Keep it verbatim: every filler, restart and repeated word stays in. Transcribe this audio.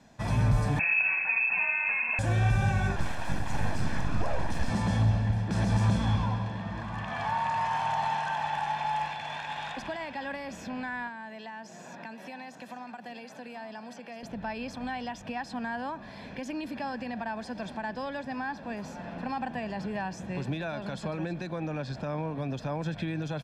Escuela de Calor es una de las canciones que forman parte de la historia de la música de este país, una de las que ha sonado. ¿Qué significado tiene para vosotros? Para todos los demás, pues forma parte de las vidas de Pues mira, casualmente cuando las estábamos, cuando estábamos escribiendo esas